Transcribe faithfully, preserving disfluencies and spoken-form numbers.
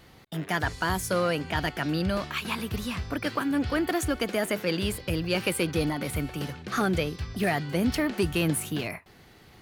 En cada paso, en cada camino, hay alegría, porque cuando encuentras lo que te hace feliz, el viaje se llena de sentido. Hyundai, your adventure begins here.